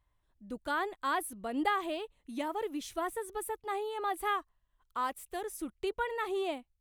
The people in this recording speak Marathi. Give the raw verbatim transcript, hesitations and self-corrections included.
दुकान आज बंद आहे यावर विश्वासच बसत नाहीये माझा! आज तर सुट्टी पण नाहीये.